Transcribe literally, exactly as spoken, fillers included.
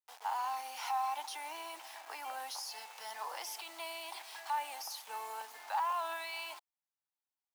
I had a dream, we were sipping whiskey neat, highest floor of the Bowery.